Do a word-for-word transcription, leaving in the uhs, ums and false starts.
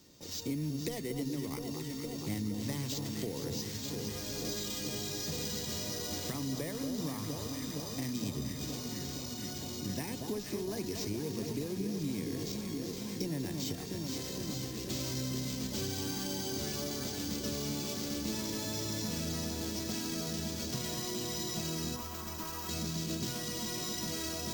Embedded in the rock and vast forests, from barren rock and Eden. That was the legacy of a billion years, in a nutshell.